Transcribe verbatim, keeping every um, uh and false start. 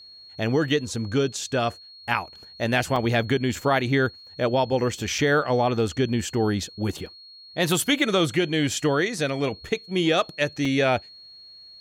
and we're getting some good stuff out. And that's why we have Good News Friday here at Wall Builders to share a lot of those good news stories with you. And so speaking of those good news stories and a little pick-me-up at the uh,